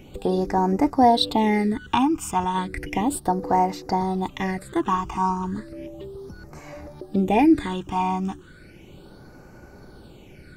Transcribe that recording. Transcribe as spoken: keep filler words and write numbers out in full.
Click on the question and select Custom Question at the bottom. Then type in